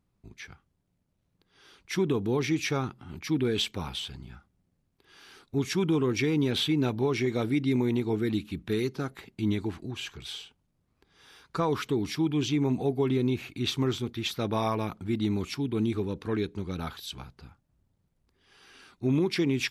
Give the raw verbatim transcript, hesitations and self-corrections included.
Čudo Božića, čudo je spasenja. U čudu rođenja Sina Božjega vidimo i njegov veliki petak i njegov uskrs. Kao što u čudu zimom ogoljenih i smrznutih stabala vidimo čudo njihova proljetnoga rahcvata. U mučeničkom